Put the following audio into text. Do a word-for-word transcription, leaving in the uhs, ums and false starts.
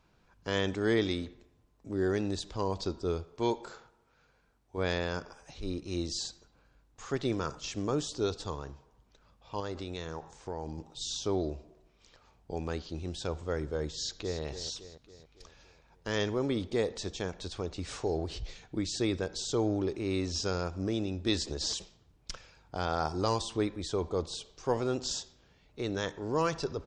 And really, we're in this part of the book where he is pretty much, most of the time, hiding out from Saul, or making himself very, very scarce. And when we get to chapter twenty-four, we, we see that Saul is uh, meaning business. Uh, last week we saw God's providence in that right at the